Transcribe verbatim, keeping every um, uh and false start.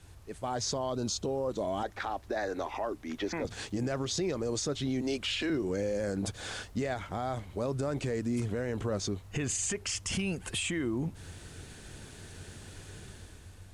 If I saw it in stores, oh, I'd cop that in a heartbeat just because hmm. you never see them. It was such a unique shoe. And, yeah, uh, well done, K D. Very impressive. His sixteenth shoe